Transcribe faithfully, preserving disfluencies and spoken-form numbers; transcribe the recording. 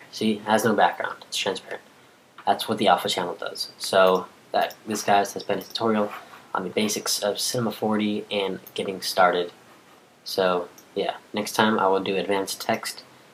See, it has no background. It's transparent. That's what the alpha channel does. So that this guys has been a tutorial on the basics of Cinema four D and getting started. So yeah, next time I will do advanced text